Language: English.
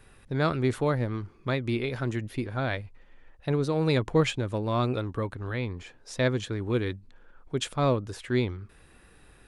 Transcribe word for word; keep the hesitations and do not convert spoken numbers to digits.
The mountain before him might be eight hundred feet high, and was only a portion of a long, unbroken range, savagely wooded, which followed the stream.